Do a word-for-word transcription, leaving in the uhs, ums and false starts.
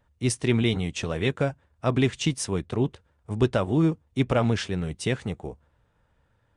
и стремлению человека облегчить свой труд в бытовую и промышленную технику,